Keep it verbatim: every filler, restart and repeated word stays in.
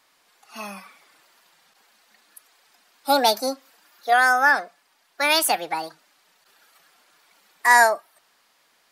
Hey, Mikey. You're all alone. Where is everybody? Oh,